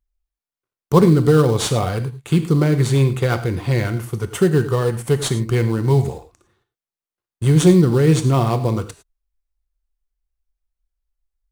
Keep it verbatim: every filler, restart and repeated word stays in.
Putting the barrel aside, keep the magazine cap in hand for the trigger guard fixing pin removal. Using the raised knob on the